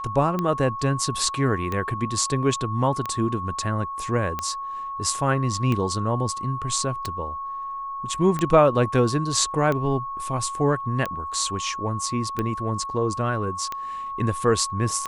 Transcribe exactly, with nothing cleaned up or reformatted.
At the bottom of that dense obscurity there could be distinguished a multitude of metallic threads, as fine as needles and almost imperceptible, which moved about like those indescribable phosphoric networks which one sees beneath one's closed eyelids in the first mists